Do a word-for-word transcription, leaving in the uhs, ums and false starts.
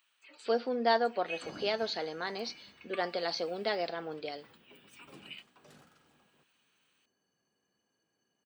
Fue fundado por refugiados alemanes durante la Segunda Guerra Mundial.